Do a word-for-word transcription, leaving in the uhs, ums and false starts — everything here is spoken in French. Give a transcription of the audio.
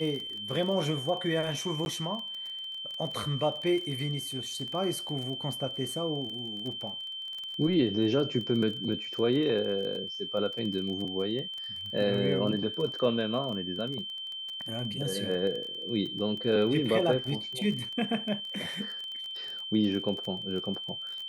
Et vraiment, je vois qu'il y a un chevauchement entre Mbappé et Vinicius. Je sais pas, est-ce que vous constatez ça ou, ou- ou pas? Oui, et déjà, tu peux me, me tutoyer, euh, c'est pas la peine de me vous voyer. Oui, Euh, on est oui. des potes quand même, hein, on est des amis. Ah, bien sûr. Euh, oui, donc euh, J'ai oui, pris Mbappé, franchement. l'habitude. Oui, je comprends, je comprends.